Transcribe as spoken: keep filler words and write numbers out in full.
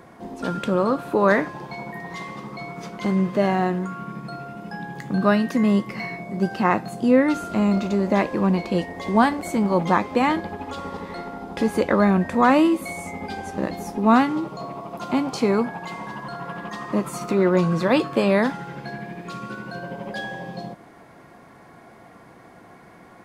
So I have a total of four. And then I'm going to make the cat's ears, and to do that you want to take one single black band, twist it around twice, so that's one and two, that's three rings right there.